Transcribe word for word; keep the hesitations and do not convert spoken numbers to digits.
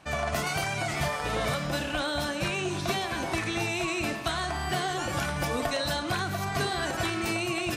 πρωί για την κλειπάτα που κλάμα αυτοκινήτου